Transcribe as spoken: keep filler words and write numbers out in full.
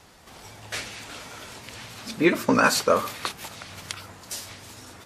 It's a beautiful nest though.